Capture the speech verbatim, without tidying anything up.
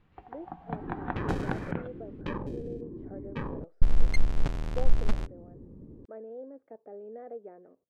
This podcast is brought to you by Community Charter Middle School. Welcome everyone. My name is Catalina Arellano,